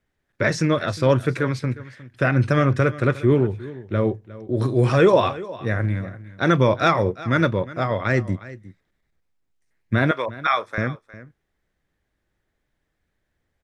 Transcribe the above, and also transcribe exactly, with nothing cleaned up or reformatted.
بحس ان هو اصل هو الفكره مثلا فعلا ثمنه ثلاثة آلاف يورو. لو وه- وهيقع يعني، انا بوقعه، ما انا بوقعه عادي، ما انا بوقعه فاهم.